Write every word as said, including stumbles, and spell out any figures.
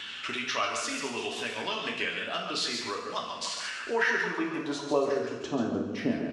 Should he try to see the little thing alone again and undeceive her at once, or should he leave the disclosure to time and chance?